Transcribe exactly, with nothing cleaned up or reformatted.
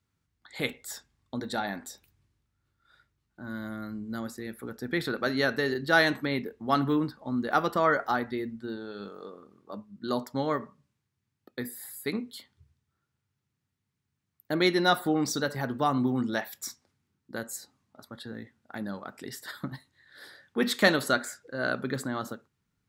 hit on the giant. And now I see I forgot to picture that, but yeah, the giant made one wound on the avatar. I did uh, a lot more, I think. I made enough wounds so that he had one wound left. That's as much as I, I know, at least. Which kind of sucks, uh, because now I was like,